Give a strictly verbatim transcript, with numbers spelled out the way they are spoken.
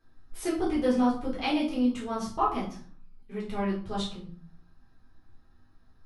Sympathy does not put anything into one's pocket, retorted Plushkin.